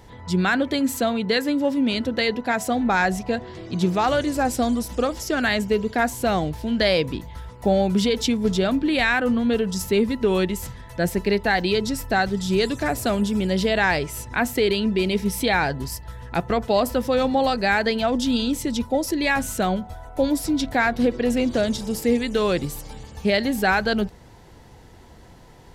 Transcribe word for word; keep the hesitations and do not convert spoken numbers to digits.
de manutenção e desenvolvimento da educação básica e de valorização dos profissionais da educação, Fundeb, com o objetivo de ampliar o número de servidores da Secretaria de Estado de Educação de Minas Gerais a serem beneficiados. A proposta foi homologada em audiência de conciliação com o sindicato representante dos servidores, realizada no